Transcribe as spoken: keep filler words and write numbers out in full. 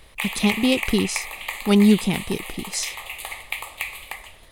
I can't be at peace when you can't be at peace.